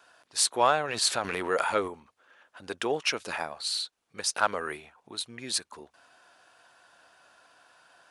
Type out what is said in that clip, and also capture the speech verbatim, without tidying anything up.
The squire and his family were at home, and the daughter of the house, Miss Amory, was musical.